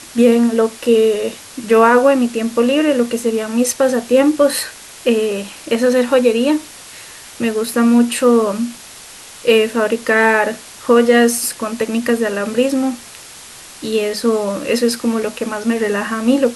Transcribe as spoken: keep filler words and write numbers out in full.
Bien, lo que yo hago en mi tiempo libre, lo que serían mis pasatiempos, eh, es hacer joyería. Me gusta mucho eh, fabricar joyas con técnicas de alambrismo y eso, eso es como lo que más me relaja a mí, lo